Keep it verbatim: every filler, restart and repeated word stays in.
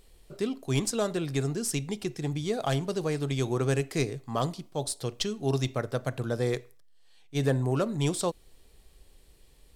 குயின்ஸ்லாந்தில் இருந்து சிட்னிக்கு திரும்பிய ஐம்பது வயதுடைய ஒருவருக்கு மாங்கி பாக்ஸ் தொற்று உறுதிப்படுத்தப்பட்டுள்ளது. இதன் மூலம் நியூ சவுத்